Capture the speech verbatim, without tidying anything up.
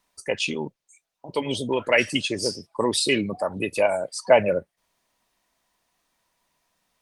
скочил. Потом нужно было пройти через эту карусель, ну, там, где тебя сканеры.